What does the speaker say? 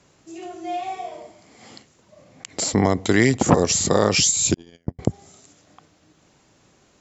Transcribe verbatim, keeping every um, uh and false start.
смотреть форсаж семь